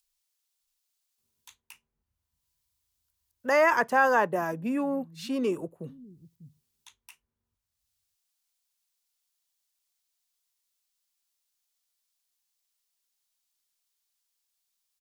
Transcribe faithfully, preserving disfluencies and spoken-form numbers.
Ɗaya a tara da biyu shi ne uku.